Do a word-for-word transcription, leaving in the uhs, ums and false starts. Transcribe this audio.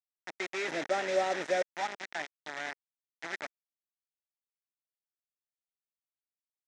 C Ds, my brand new albums out.